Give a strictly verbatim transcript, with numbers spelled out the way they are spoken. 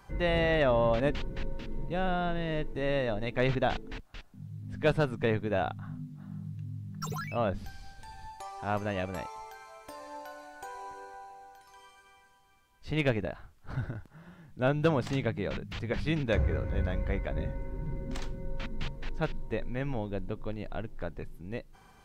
てよね。やめてよね。回復だ。すかさず回復だ。よし。危ない危ない。死にかけた。何度も死にかけよる。てか死んだけどね、何回かね。さて、メモがどこにあるかですね。